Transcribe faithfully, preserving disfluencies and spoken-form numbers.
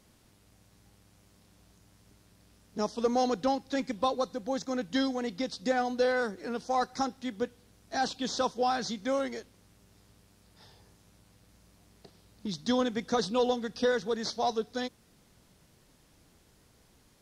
Now, for the moment, don't think about what the boy's going to do when he gets down there in the far country, but ask yourself, why is he doing it? He's doing it because he no longer cares what his father thinks.